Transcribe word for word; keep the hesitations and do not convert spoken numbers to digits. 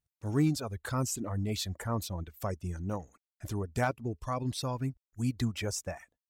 Marines are the constant our nation counts on to fight the unknown. And through adaptable problem solving, we do just that.